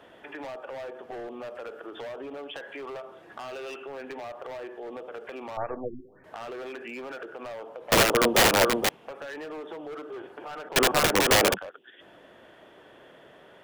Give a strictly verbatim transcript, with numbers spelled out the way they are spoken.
മാത്രമായിട്ട് പോകുന്ന തരത്തിൽ, സ്വാധീനവും ശക്തിയുള്ള ആളുകൾക്ക് വേണ്ടി മാത്രമായി പോകുന്ന തരത്തിൽ മാറുന്നു ആളുകളുടെ ജീവൻ എടുക്കുന്ന അവസ്ഥ പലപ്പോഴും കാണാറുണ്ട്. അപ്പൊ കഴിഞ്ഞ ദിവസം ഒരു പ്രധാന കൊലപാതകം